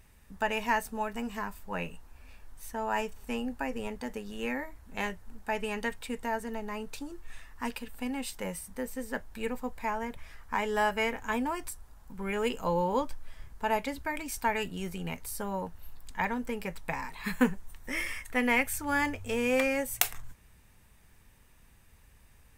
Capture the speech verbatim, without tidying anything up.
but it has more than halfway. So I think by the end of the year, uh, by the end of two thousand nineteen, I could finish this. This is a beautiful palette. I love it. I know it's really old, but I just barely started using it, so I don't think it's bad. The next one is